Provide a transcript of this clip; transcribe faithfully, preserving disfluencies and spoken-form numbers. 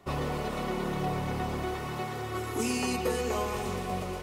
We belong.